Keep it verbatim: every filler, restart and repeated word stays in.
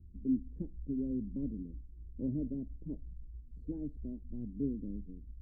been trucked away bodily, or had their tops sliced off by bulldozers.